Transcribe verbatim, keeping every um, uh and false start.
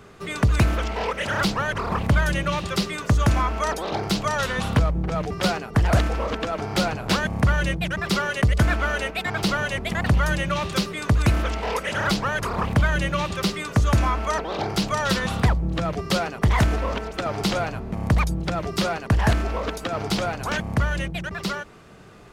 Burning off the fuse on my burners. Rebel burner. Rebel burner. Burning, burning, burning, burning, burning off the fuse. Burning off the fuse on my burners. Rebel burner. Rebel burner. Rebel burner. Rebel burner. Burning.